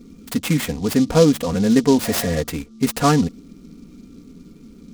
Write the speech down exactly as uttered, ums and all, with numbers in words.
Constitution was imposed on an illiberal society is timely.